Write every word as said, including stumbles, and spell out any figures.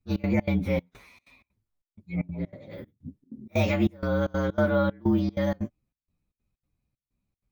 ovviamente eh, eh, capito, loro lui eh,